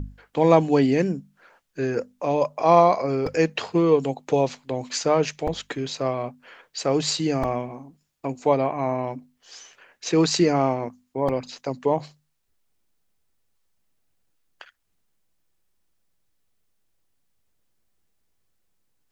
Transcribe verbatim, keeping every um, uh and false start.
dans la moyenne euh, à, à, euh, être euh, donc pauvre. Donc ça, je pense que ça, ça a aussi un, donc voilà, un- c'est aussi un, voilà, c'est un point.